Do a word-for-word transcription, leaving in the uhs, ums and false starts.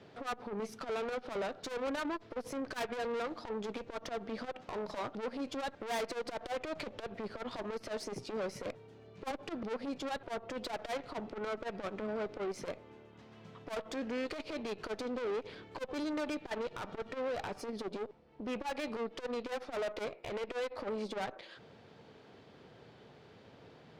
হোৱা ভূমিস্খলনৰ ফলত যমুনা মুখ পশ্চিম কাৰ্বি আংলং সংযোগী পথৰ বৃহৎ অংশ বহি যোৱাত ৰাইজৰ যাতায়াতৰ ক্ষেত্ৰত ভীষণ সমস্যাৰ সৃষ্টি হৈছে। পথটো বহি যোৱাত পথটোৰ যাতায়াত সম্পূৰ্ণৰূপে বন্ধ হৈ পৰিছে। পথটোৰ দুয়োকাষে দীৰ্ঘদিন ধৰি কপিলী নদীৰ পানী আবদ্ধ হৈ আছিল যদিও বিভাগে গুৰুত্ব নিদিয়াৰ ফলতে এনেদৰে খহি যোৱাত